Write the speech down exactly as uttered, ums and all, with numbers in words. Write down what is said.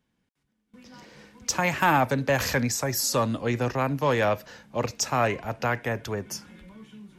Tai haf yn berchen i Saeson oedd y rhan fwyaf o'r tai a dargedwyd.